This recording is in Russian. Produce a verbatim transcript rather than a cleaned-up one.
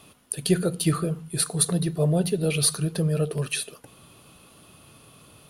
таких как тихая, искусная дипломатия и даже скрытое миротворчество.